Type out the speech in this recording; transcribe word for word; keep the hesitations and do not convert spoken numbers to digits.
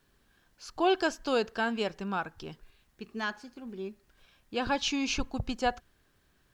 Сколько стоят конверты марки? пятнадцать рублей. Я хочу еще купить от